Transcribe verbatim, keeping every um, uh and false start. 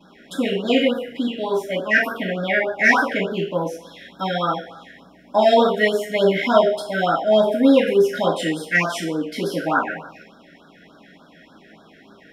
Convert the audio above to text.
between Native peoples and African African peoples. Uh, all of this then helped uh, all three of these cultures actually to survive.